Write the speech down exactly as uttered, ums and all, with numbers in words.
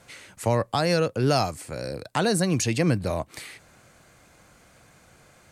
For Your Love. Ale zanim przejdziemy do